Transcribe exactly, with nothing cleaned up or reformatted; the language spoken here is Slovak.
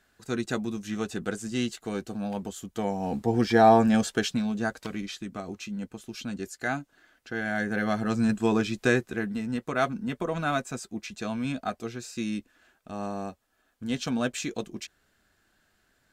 ktorí ťa budú v živote brzdiť kvôli tomu, lebo sú to bohužiaľ neúspešní ľudia, ktorí išli iba učiť neposlušné decká, čo je aj treba hrozne dôležité. Neporovnávať sa s učiteľmi a to, že si uh, v niečom lepší od učiteľov.